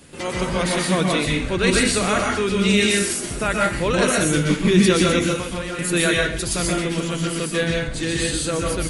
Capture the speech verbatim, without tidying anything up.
O to właśnie chodzi. Podejście do aktu nie jest tak bolesne, bym powiedział, i zadowalające, jak czasami to możemy sobie gdzieś zaobserwować.